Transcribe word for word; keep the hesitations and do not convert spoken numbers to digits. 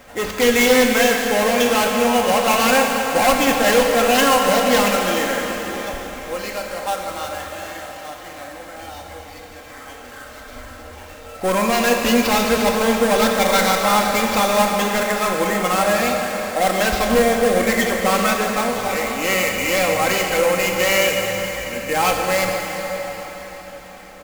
इसके लिए मैं कॉलोनी वासियों को बहुत आभार है, बहुत ही सहयोग कर रहे हैं और बहुत ही आनंद ले रहे हैं। होली का त्योहार मना रहे हैं, काफी रंगों में आगे कोरोना ने तीन साल से सब लोगों को अलग कर रखा था, तीन साल बाद मिलकर के सब होली मना रहे हैं और मैं सब लोगों को होली की शुभकामनाएं देता हूँ। ये ये हमारी कॉलोनी के इतिहास में